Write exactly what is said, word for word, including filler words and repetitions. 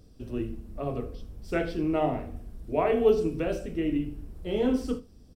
Others. Section nine. White was investigating and supporting